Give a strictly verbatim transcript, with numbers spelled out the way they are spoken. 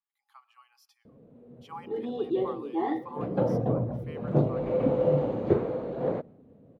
You can come join us too. Join Pit Lane Parlay by following us on your favorite podcast.